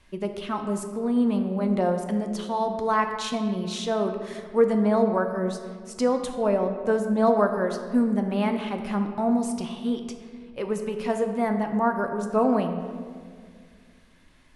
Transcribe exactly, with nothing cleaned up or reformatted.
The countless gleaming windows and the tall black chimneys showed where the mill workers still toiled, those mill workers whom the man had come almost to hate. It was because of them that Margaret was going.